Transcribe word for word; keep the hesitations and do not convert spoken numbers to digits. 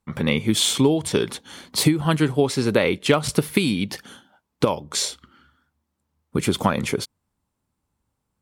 company who slaughtered two hundred horses a day just to feed dogs, which was quite interesting.